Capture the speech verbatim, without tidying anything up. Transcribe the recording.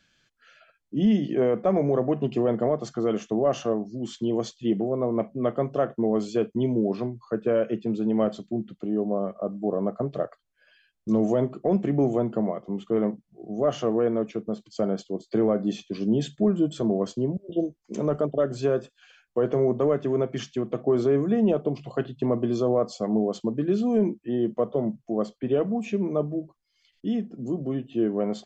И э, там ему работники военкомата сказали, что ваша вуз не востребована, на, на контракт мы вас взять не можем, хотя этим занимаются пункты приема отбора на контракт. Но воен... он прибыл в военкомат. Ему сказали, ваша военно-учетная специальность, вот стрела десять уже не используется, мы вас не можем на контракт взять. Поэтому давайте вы напишите вот такое заявление о том, что хотите мобилизоваться, мы вас мобилизуем, и потом вас переобучим на БУК, и вы будете военнослужащим.